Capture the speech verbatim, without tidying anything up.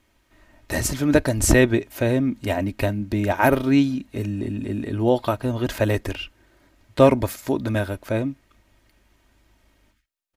تحس الفيلم ده كان سابق، فاهم يعني، كان بيعري ال ال ال الواقع كده من غير فلاتر، ضربة في فوق دماغك، فاهم.